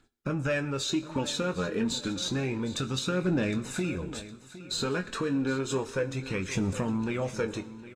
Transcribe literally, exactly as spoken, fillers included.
and then the S Q L Server instance name into the server name field. Select Windows Authentication from the Authentic